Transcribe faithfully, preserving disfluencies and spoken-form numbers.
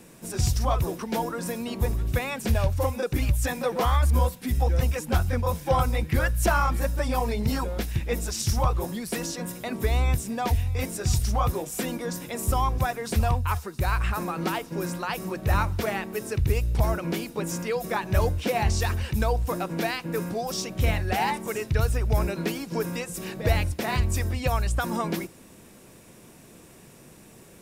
It's a struggle, promoters and even fans know from the beats and the rhymes. Most people think it's nothing but fun and good times if they only knew. It's a struggle, musicians and bands know it's a struggle. Singers and songwriters know. I forgot how my life was like without rap. It's a big part of me, but still got no cash. I know for a fact the bullshit can't last, but it doesn't want to leave with its bags packed. To be honest, I'm hungry.